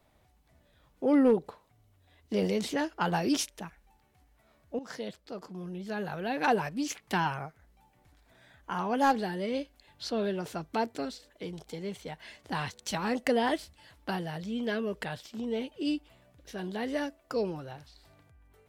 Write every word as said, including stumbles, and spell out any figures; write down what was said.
Un look de letras a la vista. Un gesto comunica la braga a la vista. Ahora hablaré sobre los zapatos en tendencia, las chanclas, bailarinas, mocasines y sandalias cómodas.